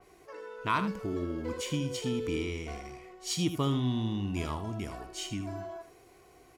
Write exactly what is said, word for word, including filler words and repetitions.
南浦凄凄别，西风袅袅秋。